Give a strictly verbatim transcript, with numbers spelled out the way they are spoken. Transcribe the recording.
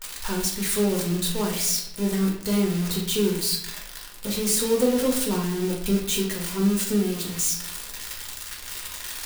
passed before him twice without daring to choose, but he saw the little fly on the pink cheek of one of the maidens.